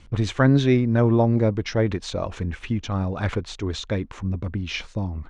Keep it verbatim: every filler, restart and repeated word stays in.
But his frenzy no longer betrayed itself in futile efforts to escape from the babiche thong.